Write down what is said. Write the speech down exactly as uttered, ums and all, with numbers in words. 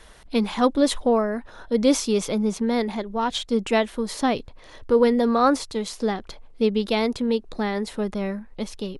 In helpless horror, Odysseus and his men had watched the dreadful sight, but when the monsters slept, they began to make plans for their escape.